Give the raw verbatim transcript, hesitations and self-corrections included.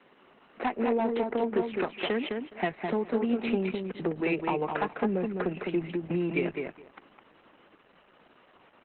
Technological disruption has totally changed the way our customers consume media.